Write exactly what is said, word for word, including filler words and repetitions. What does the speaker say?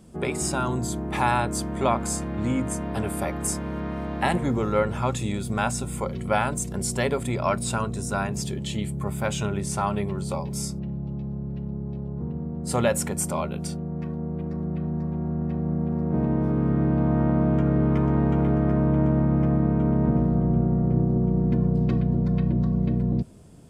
bass sounds, pads, plugs, leads and effects. And we will learn how to use Massive for advanced and state-of-the-art sound designs to achieve professionally sounding results. So let's get started.